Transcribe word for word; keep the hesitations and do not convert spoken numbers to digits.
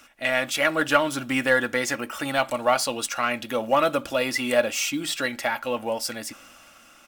And Chandler Jones would be there to basically clean up when Russell was trying to go. One of the plays, he had a shoestring tackle of Wilson as he